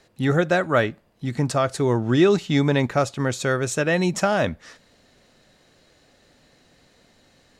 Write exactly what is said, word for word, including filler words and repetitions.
You heard that right. You can talk to a real human in customer service at any time.